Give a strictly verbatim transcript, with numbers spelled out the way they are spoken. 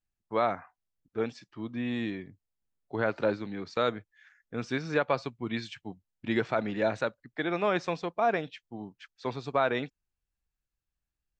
Tipo, ah, dane-se tudo e correr atrás do meu, sabe? Eu não sei se você já passou por isso, tipo, briga familiar, sabe? Porque, querendo ou não, eles são seu parente, tipo, tipo, são seus parentes.